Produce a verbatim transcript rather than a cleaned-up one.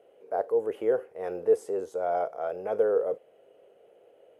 back over here, and this is uh, another uh,